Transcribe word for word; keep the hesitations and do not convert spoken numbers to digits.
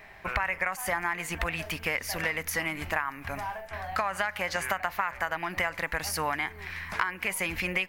sviluppare grosse analisi politiche sull'elezione di Trump, cosa che è già stata fatta da molte altre persone, anche se in fin dei